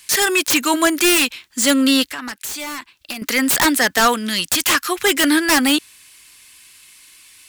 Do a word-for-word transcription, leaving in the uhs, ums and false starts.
सोर मिथिगौमोनदि जोंनि कामाक्षीया एन्ट्रेन्स आनजादाव नैथि थाखोआव फैगोन होननानै?